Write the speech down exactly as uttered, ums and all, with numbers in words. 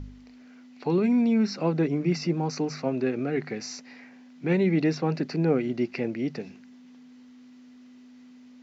Following news of the invasive mussels from the Americas, many readers wanted to know if they can be eaten.